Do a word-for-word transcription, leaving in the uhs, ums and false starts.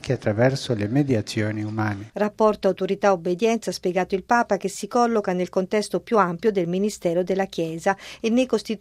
che attraverso le mediazioni umane. Rapporto autorità-obbedienza, ha spiegato il Papa, che si colloca nel contesto più ampio del ministero della Chiesa e ne costituisce